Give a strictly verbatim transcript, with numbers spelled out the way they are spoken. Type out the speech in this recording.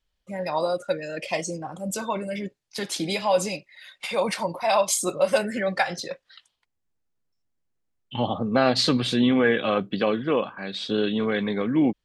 今天聊得特别的开心呐，但最后真的是就体力耗尽，有种快要死了的那种感觉。哦，那是不是因为呃比较热，还是因为那个路？